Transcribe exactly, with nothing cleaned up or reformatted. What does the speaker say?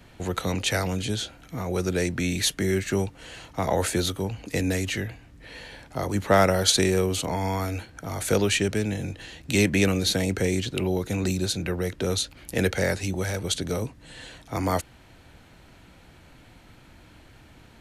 overcome challenges, uh, whether they be spiritual uh, or physical in nature. Uh, we pride ourselves on uh, fellowshipping and get, being on the same page that the Lord can lead us and direct us in the path he will have us to go. Um, our